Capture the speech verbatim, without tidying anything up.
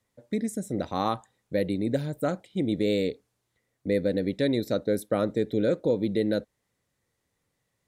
පිරිස සඳහා වැඩි නිදහසක් හිමි වේ. මේ වන විට නිව් සවුත් වේල්ස් ප්‍රාන්තය තුළ කොවිඩ්